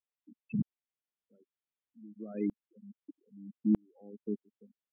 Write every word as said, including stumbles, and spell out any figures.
like you write and, and you do all sorts of things.